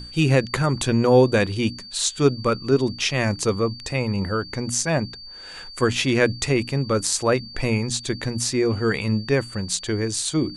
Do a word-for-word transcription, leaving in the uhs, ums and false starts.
He had come to know that he stood but little chance of obtaining her consent, for she had taken but slight pains to conceal her indifference to his suit.